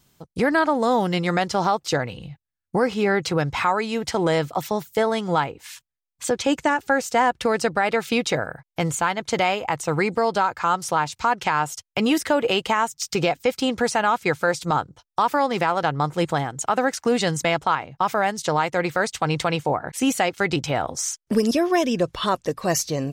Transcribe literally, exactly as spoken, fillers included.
You're not alone in your mental health journey. We're here to empower you to live a fulfilling life. So take that first step towards a brighter future and sign up today at Cerebral.com slash podcast and use code ACAST to get fifteen percent off your first month. Offer only valid on monthly plans. Other exclusions may apply. Offer ends July thirty-first, twenty twenty-four. See site for details. When you're ready to pop the question,